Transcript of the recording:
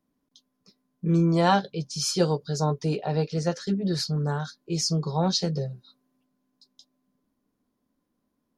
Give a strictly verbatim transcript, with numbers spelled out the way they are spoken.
Mignard est ici représenté avec les attributs de son art et son grand chef-d'œuvre.